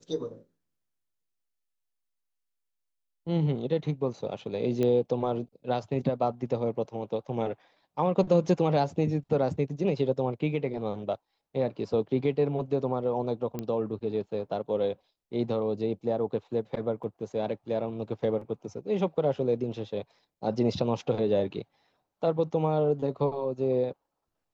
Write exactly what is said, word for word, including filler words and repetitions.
কি বলে? হম হম, এটা ঠিক বলছো। আসলে এই যে তোমার রাজনীতিটা বাদ দিতে হবে প্রথমত। তোমার আমার কথা হচ্ছে, তোমার রাজনীতি তো রাজনীতির জিনিস, সেটা তোমার ক্রিকেটে কেন আনবা, এই আর কি। সো ক্রিকেটের মধ্যে তোমার অনেক রকম দল ঢুকে গেছে, তারপরে এই ধরো যে এই প্লেয়ার ওকে ফেভার করতেছে, আরেক প্লেয়ার অন্যকে ফেভার করতেছে, তো এইসব করে আসলে দিন শেষে আর জিনিসটা নষ্ট হয়ে যায় আর কি। তারপর তোমার দেখো যে